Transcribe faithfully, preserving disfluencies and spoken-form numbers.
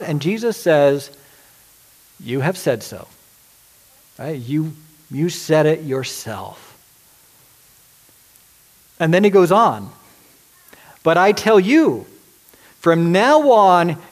And Jesus says, you have said so. Right? You, you said it yourself. And then he goes on. But I tell you, from now on,